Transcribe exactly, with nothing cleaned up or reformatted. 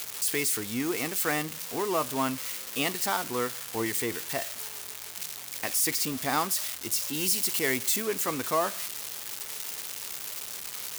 Space for you and a friend or loved one and a toddler or your favorite pet. At sixteen pounds, it's easy to carry to and from the car